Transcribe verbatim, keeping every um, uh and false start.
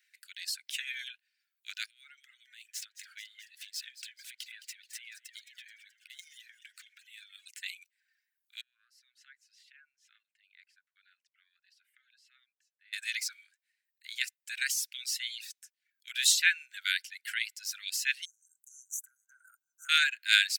och det är så kul och det har en bra mängd strategi. Det finns utrymme för kreativitet i hur, i hur du kombinerar allting. Och som sagt så känns allting exceptionellt bra. Det är så följsamt. Det är, det är liksom jätteresponsivt och du känner verkligen Kratos raseri. Här är